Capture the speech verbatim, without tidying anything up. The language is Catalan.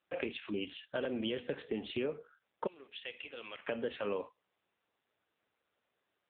aquells fruits ara en vies d'extinció com l'obsequi del mercat de Xaló.